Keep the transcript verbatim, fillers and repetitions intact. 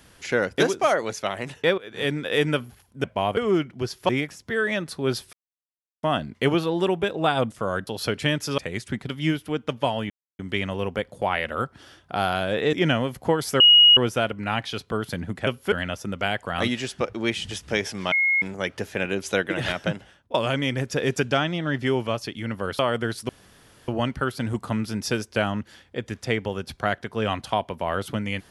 Sure, this was, part was fine. It, and and the the food was fun. The experience was fun. It was a little bit loud for our so chances of taste we could have used with the volume being a little bit quieter. Uh, it, you know, of course there was that obnoxious person who kept filtering us in the background. Are you just we should just play some like definitives that are going to happen. Well, I mean, it's a, it's a dining review of us at Universal. There's the the one person who comes and sits down at the table that's practically on top of ours when the